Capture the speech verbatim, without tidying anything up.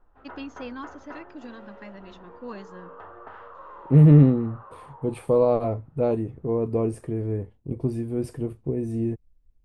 E pensei, nossa, será que o Jonathan faz a mesma coisa? Hum, vou te falar, Dari, eu adoro escrever. Inclusive, eu escrevo poesia.